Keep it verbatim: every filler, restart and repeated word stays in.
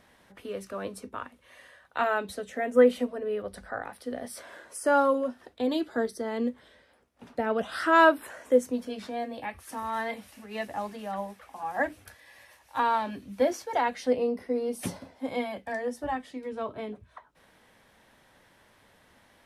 P is going to buy. Um, so translation wouldn't be able to occur after this. So any person that would have this mutation, the exon three of L D L R, um, this would actually increase, in, or this would actually result in